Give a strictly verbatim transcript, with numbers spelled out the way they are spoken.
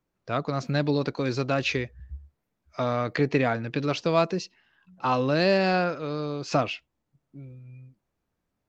Так, у нас не було такої задачі е, критеріально підлаштуватись. Але, е, Саш,